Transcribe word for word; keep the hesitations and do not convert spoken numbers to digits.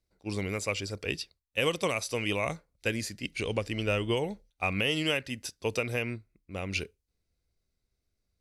kurzom jeden celá šesťdesiatpäť. Everton Aston Villa, ten istý typ, že oba týmy dajú gól. A Man United Tottenham mám, že